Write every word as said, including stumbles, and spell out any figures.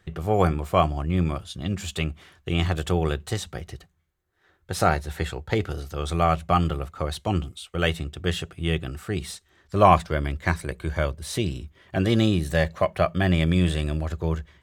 before him were far more numerous and interesting than he had at all anticipated. Besides official papers, there was a large bundle of correspondence relating to Bishop Jürgen Fries, the last Roman Catholic who held the see, and in these there cropped up many amusing and what are called